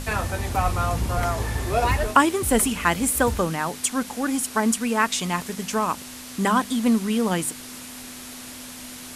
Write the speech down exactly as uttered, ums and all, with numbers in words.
seventy-five miles per hour. Ivan says he had his cell phone out to record his friend's reaction after the drop, not even realizing